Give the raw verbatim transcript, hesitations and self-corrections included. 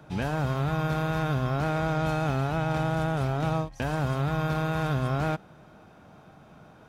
Now, now.